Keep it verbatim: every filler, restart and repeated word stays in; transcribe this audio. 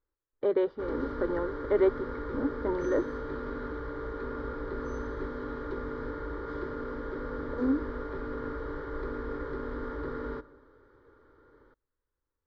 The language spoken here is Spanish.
hereje en español, heretic, ¿no? En inglés.